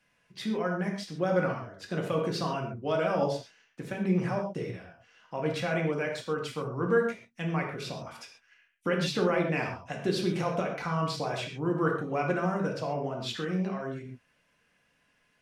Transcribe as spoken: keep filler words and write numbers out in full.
to our next webinar. It's going to focus on what else? Defending health data. I'll be chatting with experts from Rubrik and Microsoft. Register right now at thisweekhealth dot com slash Rubrik webinar. That's all one string. Are you